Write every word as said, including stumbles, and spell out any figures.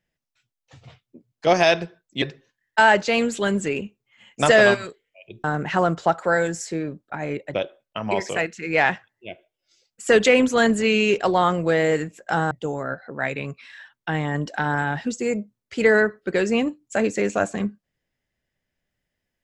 Go ahead. You. Uh, James Lindsay. Not so, um, Helen Pluckrose, who I. But I'm also excited to. Yeah. Yeah. So James Lindsay, along with uh, Dorr writing, and uh, who's the Peter Boghossian? Is that how you say his last name?